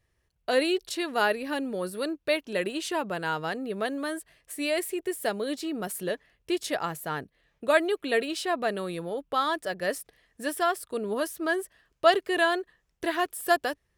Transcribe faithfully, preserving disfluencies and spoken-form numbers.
أریٖج چھِ واریاہَن موضوعَن پٮ۪ٹھ لڑیشہ بناوان یِمن منٛز سیٲسی تہٕ سمٲجی مسلہٕ تہِ چھِ آسان گۄڈنیُک لڑیشہ بنوو یِمو پانٛژ اگست زٕ ساس کُنوُہَس منٛز پرکران ترٛےٚ ہتھ ستتھ۔